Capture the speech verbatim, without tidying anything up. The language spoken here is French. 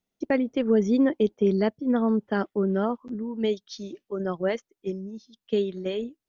Les municipalités voisines étaient Lappeenranta au nord, Luumäki au nord-ouest et Mihinkälä